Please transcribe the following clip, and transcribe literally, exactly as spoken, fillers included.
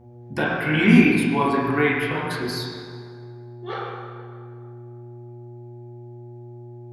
That release was a great success.